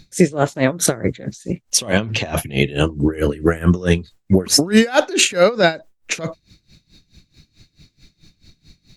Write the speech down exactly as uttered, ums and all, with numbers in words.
Jesse's last name. I'm sorry, Jesse. Sorry, I'm caffeinated. I'm really rambling. We're... Were you at the show that Truck